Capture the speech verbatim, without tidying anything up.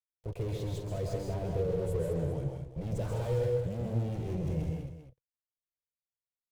Applications, pricing not available for everyone. Needs a hire? You need Indeed.